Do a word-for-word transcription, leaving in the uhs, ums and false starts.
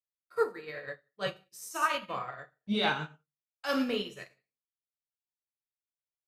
career, like, sidebar. Yeah. Amazing.